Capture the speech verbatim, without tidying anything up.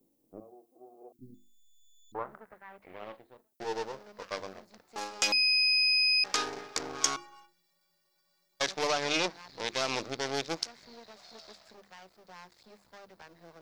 Spur beim Handy, ich da Motor gewesen. Viel Freude beim Hören.